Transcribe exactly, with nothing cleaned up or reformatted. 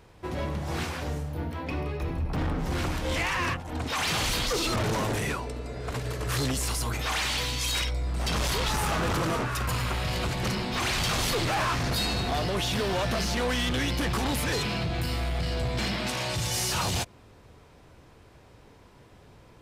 雨よ、降り注げ。雨となってあの日の私を射抜いて殺せ。